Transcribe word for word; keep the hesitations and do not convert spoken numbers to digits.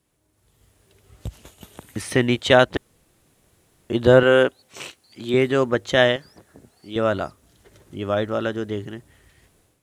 इससे नीचे आते, इधर ये जो बच्चा है, ये वाला, ये वाइट वाला जो देख रहे हैं,